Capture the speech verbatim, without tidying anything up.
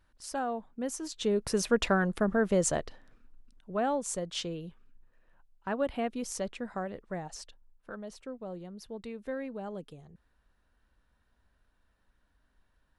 So Missus Jewkes returned from her visit. "Well," said she, "I would have you set your heart at rest, for Mister Williams will do very well again."